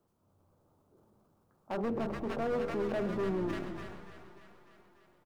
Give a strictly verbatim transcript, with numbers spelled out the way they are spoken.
А вы так считаете и так думаете?